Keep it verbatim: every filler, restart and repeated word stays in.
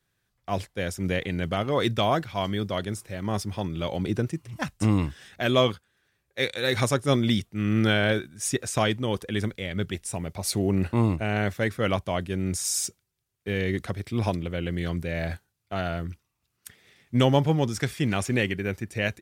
alt det som det innebærer. Og i dag har vi jo dagens tema som handler om identitet. Mm. Eller, jeg, jeg har sagt en sånn liten uh, side note, er liksom, er vi blitt samme person? Mm. Uh, for jeg føler at dagens uh, kapittel handler veldig mye om det uh, når man på en måte skal finne sin egen identitet